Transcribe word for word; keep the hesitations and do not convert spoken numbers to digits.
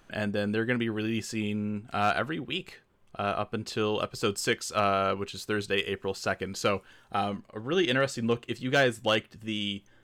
and then they're going to be releasing uh, every week uh, up until episode six, uh, which is Thursday, April second. So um, a really interesting look. If you guys liked the